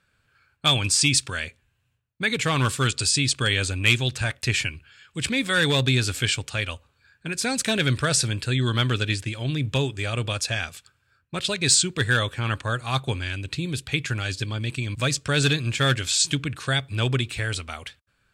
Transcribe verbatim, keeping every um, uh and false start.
Oh, and Sea Spray. Megatron refers to Sea Spray as a naval tactician, which may very well be his official title, and it sounds kind of impressive until you remember that he's the only boat the Autobots have. Much like his superhero counterpart Aquaman, the team has patronized him by making him vice president in charge of stupid crap nobody cares about.